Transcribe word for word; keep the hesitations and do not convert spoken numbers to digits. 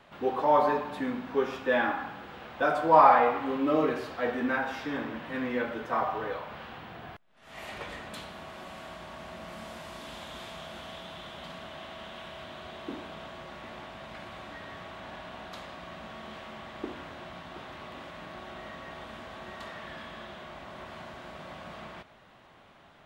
will cause it to push down. That's why you'll notice I did not shim any of the top rail.